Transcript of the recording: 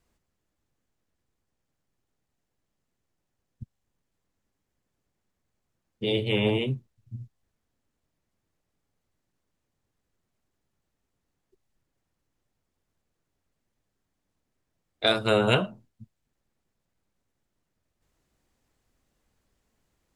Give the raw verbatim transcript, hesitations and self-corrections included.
Uhum. Aham.